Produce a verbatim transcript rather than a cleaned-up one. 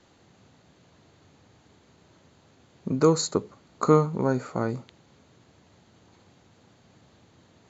доступ к wi fi